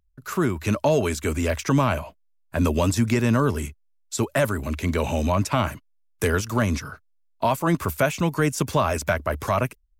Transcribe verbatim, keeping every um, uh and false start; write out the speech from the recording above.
crew can always go the extra mile, and the ones who get in early so everyone can go home on time. There's Grainger, offering professional-grade supplies backed by product